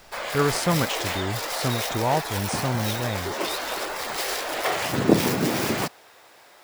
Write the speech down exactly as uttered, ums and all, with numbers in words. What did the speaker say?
There was so much to do, so much to alter in so many ways.